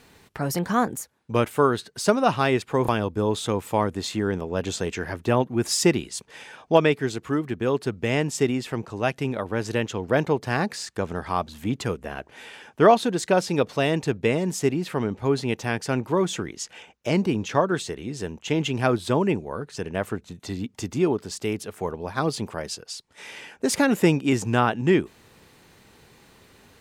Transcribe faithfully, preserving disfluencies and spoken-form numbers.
Pros and cons. But first, some of the highest profile bills so far this year in the legislature have dealt with cities. Lawmakers approved a bill to ban cities from collecting a residential rental tax. Governor Hobbs vetoed that. They're also discussing a plan to ban cities from imposing a tax on groceries, ending charter cities, and changing how zoning works in an effort to, to, to deal with the state's affordable housing crisis. This kind of thing is not new.